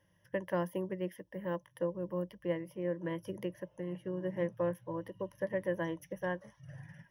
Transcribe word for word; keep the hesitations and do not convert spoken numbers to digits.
Contrasting भी देख सकते हैं आप, तो कोई बहुत ही प्यारी सी और मैचिंग देख सकते हैं शूज़ है, पर्स बहुत ही खूबसूरत डिज़ाइंस के साथ है।